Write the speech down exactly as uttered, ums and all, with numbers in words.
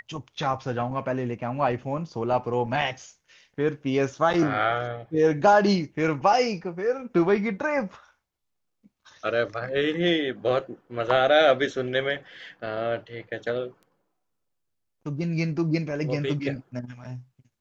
चुपचाप से जाऊंगा, पहले लेके आऊंगा आईफोन सोलह प्रो मैक्स, फिर पी एस फाइव, हाँ। फिर गाड़ी, फिर बाइक, फिर दुबई की ट्रिप। अरे भाई बहुत मजा आ रहा है अभी सुनने में। हाँ ठीक है चल। तू गिन गिन तू गिन पहले वो गिन भी तू क्या गिन कितने में है।